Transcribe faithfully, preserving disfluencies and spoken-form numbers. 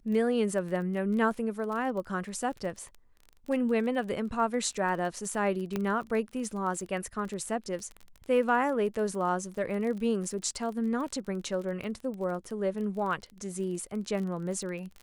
Millions of them know nothing of reliable contraceptives. When women of the impoverished strata of society do not break these laws against contraceptives, they violate those laws of their inner beings which tell them not to bring children into the world to live in want, disease, and general misery.